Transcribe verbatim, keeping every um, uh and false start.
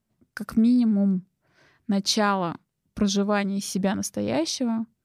как минимум начало проживания себя настоящего